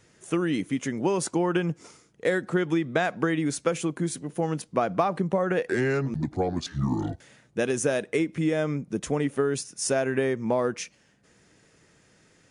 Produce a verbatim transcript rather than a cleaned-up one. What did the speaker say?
three, featuring Willis Gordon, Eric Cribley, Matt Brady with special acoustic performance by Bob Camparta and The Promised Hero. That is at eight p.m. the twenty-first, Saturday, March.